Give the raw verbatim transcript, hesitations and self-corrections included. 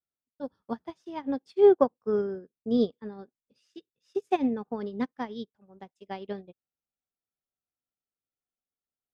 と、私、あの、中国に、あの、し四川の方に仲いい友達がいるんで